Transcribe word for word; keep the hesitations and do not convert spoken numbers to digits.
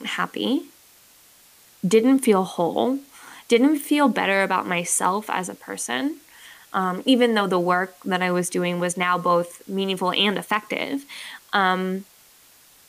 happy, didn't feel whole, didn't feel better about myself as a person. Um, even though the work that I was doing was now both meaningful and effective. Um,